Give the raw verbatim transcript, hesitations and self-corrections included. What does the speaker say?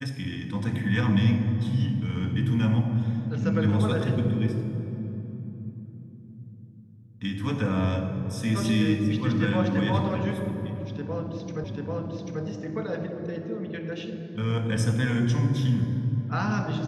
Presque et tentaculaire, mais qui, heu, étonnamment, Elle ne s'appelle comment reçoit la très peu ville? de touristes. Et toi, tu as c'est Non, je c'est t'ai c'est je quoi t'ai le je t'ai va pas le je t'ai pas voyage qui t'a le plus entendu. marqué? Je t'ai pas si tu m'as tu t'ai pas si tu m'as dit c'était quoi la ville où tu as été au milieu de la Chine? Heu, elle s'appelle, heu, Chongqing. Ah, mais je